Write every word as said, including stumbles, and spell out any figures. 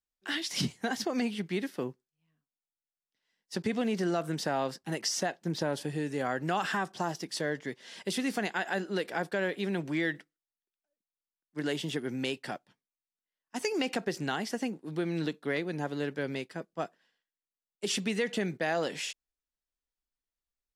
Actually, that's what makes you beautiful. So people need to love themselves and accept themselves for who they are, not have plastic surgery. It's really funny. I, I look, I've got a, even a weird relationship with makeup. I think makeup is nice. I think women look great when they have a little bit of makeup, but it should be there to embellish.